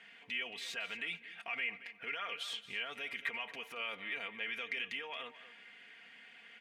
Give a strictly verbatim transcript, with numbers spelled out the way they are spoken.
deal was seventy. I mean, who knows? You know, they could come up with, uh, you know, maybe they'll get a deal on